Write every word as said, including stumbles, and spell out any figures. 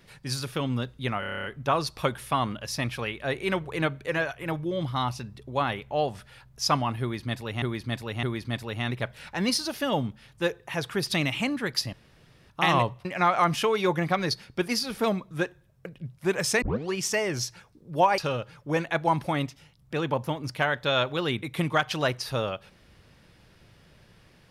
This is a film that, you know, does poke fun, essentially, uh, in a in a in a in a warm-hearted way of someone who is mentally who is mentally who is mentally handicapped. And this is a film that has Christina Hendricks in. Oh, and, and I, I'm sure you're going to come to this, but this is a film that that essentially says why her when at one point Billy Bob Thornton's character Willie congratulates her.